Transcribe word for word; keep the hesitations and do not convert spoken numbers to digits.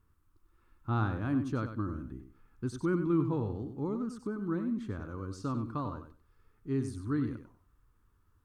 Hi, I'm Chuck Marundi. The Squim Blue Hole, or the Squim Rain Shadow as some call it, is real.